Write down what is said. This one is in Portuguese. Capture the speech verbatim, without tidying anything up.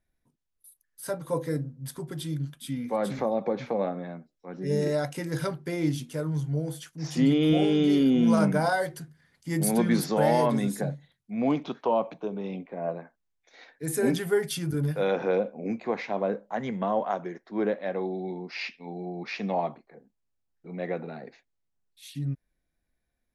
Sabe qual que é? Desculpa te, te, Pode te- falar, pode falar, né? Pode É ir. aquele Rampage, que eram uns monstros, tipo um King Kong, um Sim, lagarto, que ia um destruindo os prédios, lobisomem, assim. cara. Muito top também, cara. Esse era Um, divertido, né? aham, um que eu achava animal a abertura era o, Shi- o Shinobi, cara, do Mega Drive.